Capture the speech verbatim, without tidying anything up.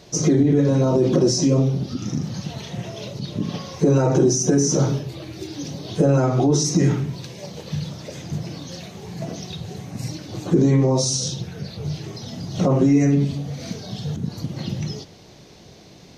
que viven en la depresión, en la tristeza, en la angustia. Pedimos también